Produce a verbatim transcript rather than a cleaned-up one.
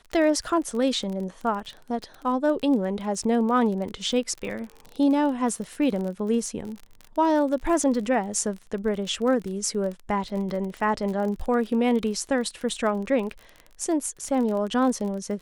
There is consolation in the thought that, although England has no monument to Shakespeare, he now has the freedom of Elysium, while the present address of the British worthies who have battened and fattened on poor humanity's thirst for strong drink, since Samuel Johnson was a